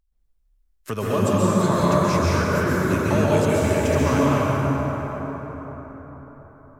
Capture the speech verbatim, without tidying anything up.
For the ones who work hard to push your sugar, they always get the extra mile.